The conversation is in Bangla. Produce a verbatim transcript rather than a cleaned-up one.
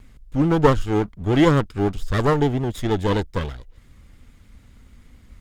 Purnadas road, Gariahat road, southern Avenue ছিল জলের তলায়।